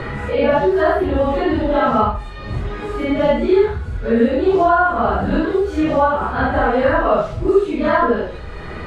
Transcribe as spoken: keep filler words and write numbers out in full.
Et bien tout ça, c'est le reflet de ton karma. C'est-à-dire le miroir de ton tiroir intérieur où tu gardes